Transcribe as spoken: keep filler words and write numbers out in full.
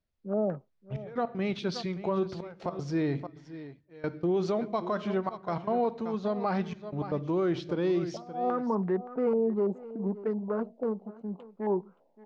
Ah, Geralmente, assim, quando tu vai fazer, é, tu usa um pacote de macarrão ou tu usa mais de um? Usa dois, três? ah, mano, depende, aí depende bastante, assim, tipo.